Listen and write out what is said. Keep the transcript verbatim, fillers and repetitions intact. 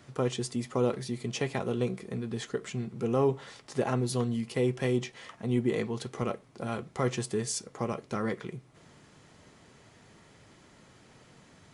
purchase these products, you can check out the link in the description below to the Amazon U K page, and you'll be able to product uh, purchase this product directly.